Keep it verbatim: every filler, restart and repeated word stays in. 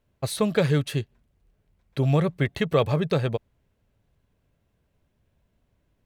ଆଶଙ୍କା ହେଉଛି, ତୁମର ପିଠି ପ୍ରଭାବିତ ହେବ।